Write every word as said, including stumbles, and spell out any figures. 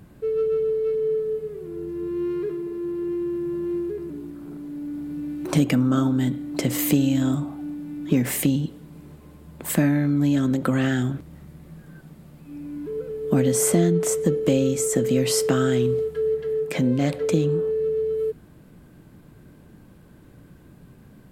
Take a moment to feel your feet firmly on the ground, or to sense the base of your spine connecting